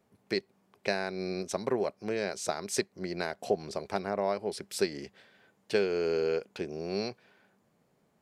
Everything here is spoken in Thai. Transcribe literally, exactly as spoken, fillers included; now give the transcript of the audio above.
ปิดการสำรวจเมื่อสามสิบมีนาคมสองพันห้าร้อยหกสิบสี่เจอถึง